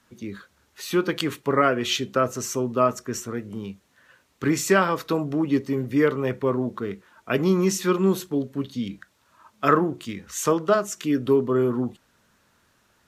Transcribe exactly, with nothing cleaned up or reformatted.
их все-таки вправе считаться солдатской сродни. Присяга в том будет им верной порукой, они не свернут с полпути, а руки, солдатские добрые руки,